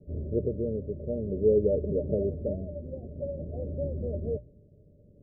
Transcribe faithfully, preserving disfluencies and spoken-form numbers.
What they're doing is they're trying to wear out your whole thing.